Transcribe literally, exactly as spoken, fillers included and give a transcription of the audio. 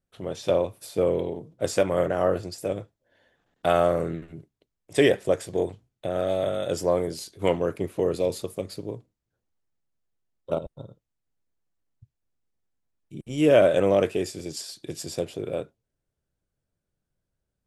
for myself. So I set my own hours and stuff. Um, so yeah, flexible. Uh, as long as who I'm working for is also flexible. Uh, yeah, in a lot of cases, it's it's essentially that.